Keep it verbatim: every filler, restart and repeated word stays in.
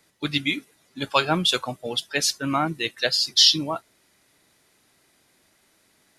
Au début, le programme se compose principalement des classiques chinois.